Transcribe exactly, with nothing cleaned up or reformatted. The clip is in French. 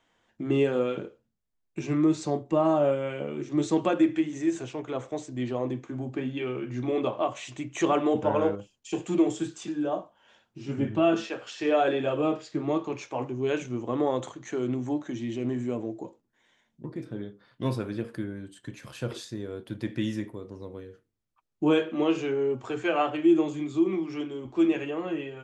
Mais euh, je me sens pas, euh, je me sens pas dépaysé, sachant que la France est déjà un des plus beaux pays euh, du monde, architecturalement parlant, Euh, surtout dans ce style-là. Je vais mhm. pas chercher à aller là-bas, parce que moi, quand je parle de voyage, je veux vraiment un truc euh, nouveau que j'ai jamais vu avant, quoi. Ok, très bien. Non, ça veut dire que ce que tu recherches, c'est euh, te dépayser, quoi, dans un voyage. Ouais, moi, je préfère arriver dans une zone où je ne connais rien et